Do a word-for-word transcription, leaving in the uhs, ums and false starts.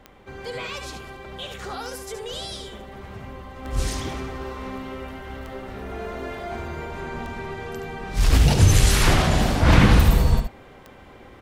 The magic, it calls to me.